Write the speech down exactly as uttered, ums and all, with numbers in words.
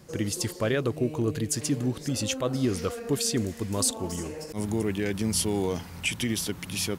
Привести в порядок около тридцати двух тысяч подъездов по всему Подмосковью. В городе Одинцово четыреста пятьдесят